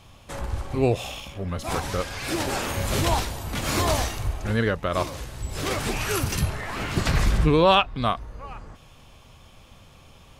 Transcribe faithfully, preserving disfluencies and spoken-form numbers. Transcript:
Oh, almost bricked it. I need to get better. No.